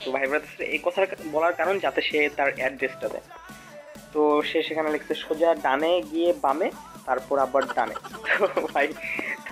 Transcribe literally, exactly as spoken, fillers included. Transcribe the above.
তো ভাই ব্রাদার্স এই কথাটা বলার কারণ যাতে সে তার অ্যাড্রেসটা দেয়। তো সে সেখানে লিখছে সোজা ডানে গিয়ে বামে, তারপর আবার ডানে। তো ভাই